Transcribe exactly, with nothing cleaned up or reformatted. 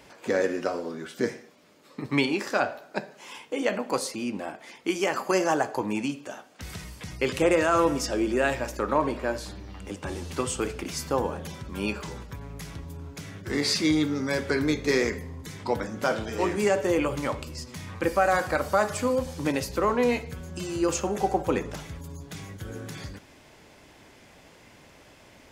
¿Qué ha heredado de usted? Mi hija. Ella no cocina. Ella juega a la comidita. El que ha heredado mis habilidades gastronómicas, el talentoso es Cristóbal, mi hijo. Y si me permite comentarle... Olvídate de los ñoquis. Prepara carpaccio, menestrone y osobuco con polenta.